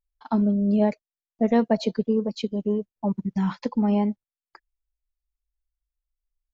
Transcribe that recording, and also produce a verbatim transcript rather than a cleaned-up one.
амынньыар, ыры бачыгырыы-бачыгырыы омуннаахтык майан